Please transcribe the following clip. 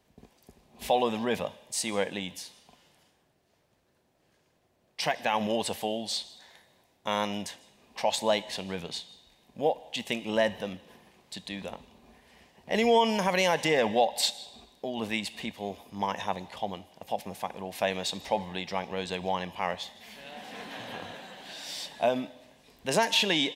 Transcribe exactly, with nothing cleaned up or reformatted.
Follow the river, see where it leads. Trek down waterfalls and cross lakes and rivers. What do you think led them to do that? Anyone have any idea what all of these people might have in common, apart from the fact they're all famous and probably drank rosé wine in Paris? um, there's actually